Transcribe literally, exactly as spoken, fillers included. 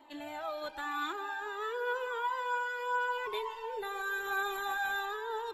leo ta đến